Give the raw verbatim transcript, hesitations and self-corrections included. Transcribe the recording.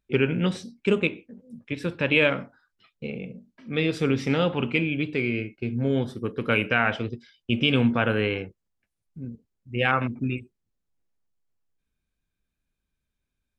pero no, s- creo que, que eso estaría eh, medio solucionado porque él, viste, que, que es músico, toca guitarra, yo qué sé, y tiene un par de, de ampli.